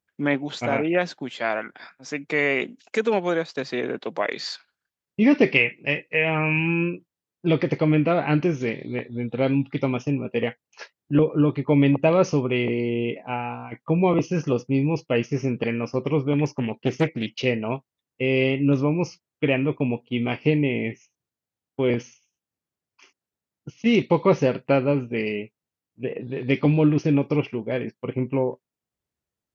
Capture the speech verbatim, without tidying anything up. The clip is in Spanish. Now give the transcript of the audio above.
Me Ajá. gustaría escucharla. Así que, ¿qué tú me podrías decir de tu país? Fíjate que eh, eh, am, lo que te comentaba antes de, de- de entrar un poquito más en materia, lo, lo que comentaba sobre ah, cómo a veces los mismos países entre nosotros vemos como que ese cliché, ¿no? Eh, nos vamos creando como que imágenes, pues sí, poco acertadas de, de, de de cómo lucen otros lugares. Por ejemplo,